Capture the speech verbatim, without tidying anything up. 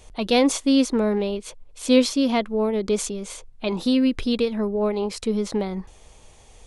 Against these mermaids, Circe had warned Odysseus, and he repeated her warnings to his men.